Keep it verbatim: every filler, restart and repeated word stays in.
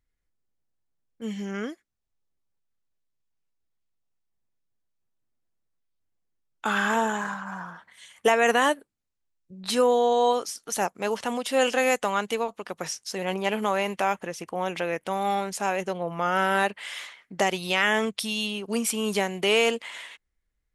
Ujú. Ah, la verdad, yo, s- o sea, me gusta mucho el reggaetón antiguo porque pues soy una niña de los noventa, crecí con el reggaetón, ¿sabes? Don Omar, Daddy Yankee, Wisin y Yandel.